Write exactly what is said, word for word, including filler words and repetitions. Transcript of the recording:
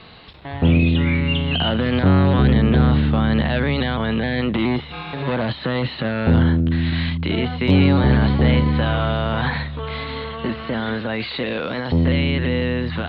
I've been on one and off one every now and then. Do you see what I say so? Do you see when I say so? It sounds like shit when I say this, but